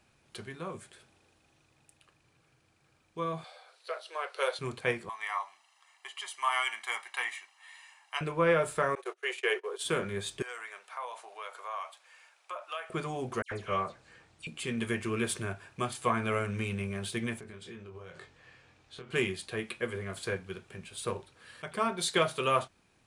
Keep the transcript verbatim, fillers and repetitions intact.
to be loved. Well, that's my personal take on the album. It's just my own interpretation, and the way I've found to appreciate what is certainly a stirring and powerful work of art. But like with all great art, each individual listener must find their own meaning and significance in the work. So please take everything I've said with a pinch of salt. I can't discuss the last